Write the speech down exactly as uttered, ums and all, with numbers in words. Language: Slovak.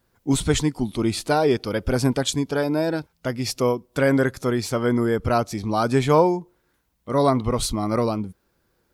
Úspešný kulturista, je to reprezentačný tréner, takisto tréner, ktorý sa venuje práci s mládežou. Roland Brossman. Roland,